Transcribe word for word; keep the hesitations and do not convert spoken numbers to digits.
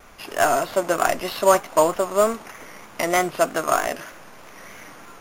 uh, subdivide. Just select both of them, and then subdivide.